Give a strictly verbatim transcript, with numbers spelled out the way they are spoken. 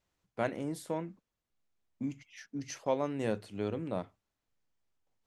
Ben en son üç üç falan diye hatırlıyorum da.